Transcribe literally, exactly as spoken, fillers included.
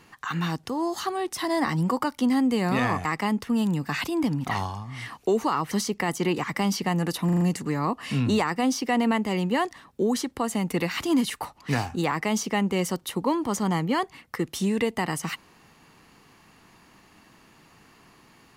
아마도 화물차는 아닌 것 같긴 한데요. 예. 야간 통행료가 할인됩니다. 아. 오후 아홉 시까지를 야간 시간으로 정해두고요. 음. 이 야간 시간에만 달리면 오십 퍼센트를 할인해주고 네. 이 야간 시간대에서 조금 벗어나면 그 비율에 따라서